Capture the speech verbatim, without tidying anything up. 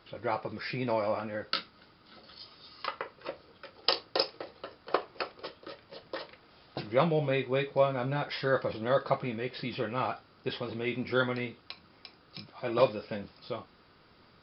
So a drop of machine oil on there. Jumbo made Wake one. I'm not sure if another company makes these or not. This one's made in Germany. I love the thing. So.